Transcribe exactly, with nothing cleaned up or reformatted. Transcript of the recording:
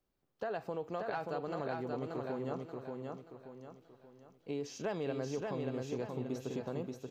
telefonoknak általában nem a legjobb a mikrofonja, mikrofonja, és remélem ez jobb hangminőséget fog biztosítani.